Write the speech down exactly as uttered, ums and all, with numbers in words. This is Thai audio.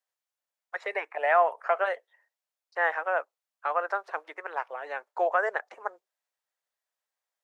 ไม่ใช่เด็กกันแล้วเขาก็เลยใช่เขาก็แบบเขาก็เลยต้องทำกินที่มันหลากหลายอย่าง Go Garden น่ะที่มัน